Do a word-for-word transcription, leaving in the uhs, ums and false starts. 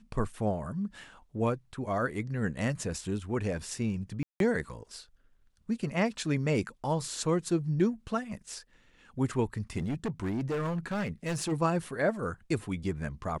perform what to our ignorant ancestors would have seemed to be miracles. We can actually make all sorts of new plants, which will continue to breed their own kind and survive forever if we give them proper